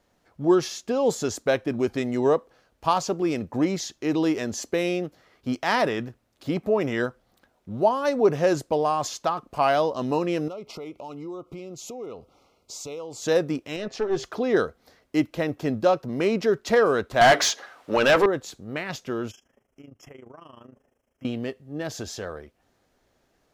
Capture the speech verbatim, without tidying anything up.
were still suspected within Europe, possibly in Greece, Italy, and Spain. He added, key point here, why would Hezbollah stockpile ammonium nitrate on European soil? Sales said the answer is clear. It can conduct major terror attacks whenever its masters in Tehran deem it necessary.